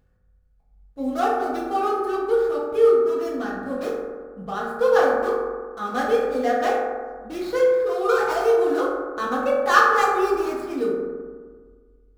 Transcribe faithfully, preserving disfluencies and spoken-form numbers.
পুনর্নবীকরণযোগ্য শক্তি উদ্যোগের মাধ্যমে বাস্তবায়িত আমাদের এলাকায় বিশেষ সৌর অ্যারেগুলো আমাকে তাক লাগিয়ে দিয়েছিল।